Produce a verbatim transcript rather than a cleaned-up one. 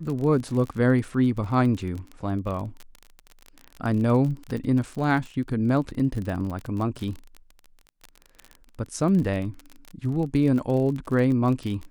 The woods look very free behind you, Flambeau. I know that in a flash you could melt into them like a monkey. But someday you will be an old gray monkey,